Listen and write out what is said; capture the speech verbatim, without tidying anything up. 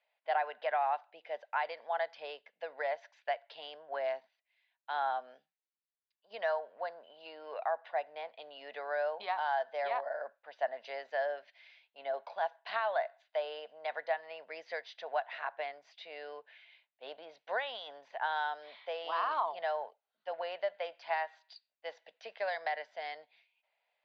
that I would get off because I didn't want to take the risks that came with, um, you know, when you are pregnant in utero, yeah. uh, there yeah. were percentages of, you know, cleft palates. They've never done any research to what happens to babies' brains. Um, they, wow. you know, the way that they test this particular medicine